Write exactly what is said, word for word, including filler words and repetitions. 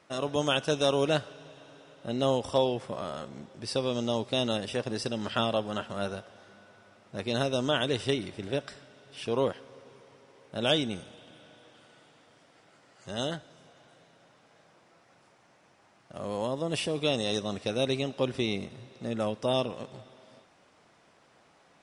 ربما اعتذروا له أنه خوف بسبب أنه كان شيخ الإسلام محارب ونحو هذا، لكن هذا ما عليه شيء في الفقه الشروح العيني. ها وأظن الشوكاني أيضا كذلك ينقل في نيل الأوطار